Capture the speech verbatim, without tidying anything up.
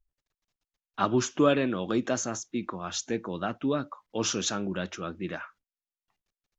Abuztuaren hogeita zazpiko asteko datuak oso esanguratsuak dira.